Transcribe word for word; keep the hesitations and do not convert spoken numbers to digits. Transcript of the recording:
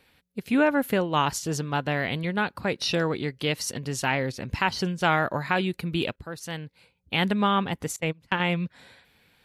If you ever feel lost as a mother and you're not quite sure what your gifts and desires and passions are, or how you can be a person and a mom at the same time,